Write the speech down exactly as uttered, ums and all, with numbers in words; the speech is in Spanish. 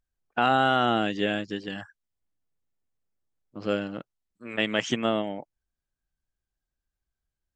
Ah, ya, ya, ya. O sea, me imagino,